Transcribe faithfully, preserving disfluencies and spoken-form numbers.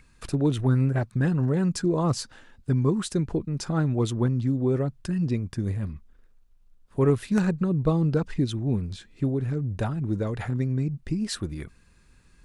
Afterwards, when that man ran to us, the most important time was when you were attending to him. For if you had not bound up his wounds, he would have died without having made peace with you.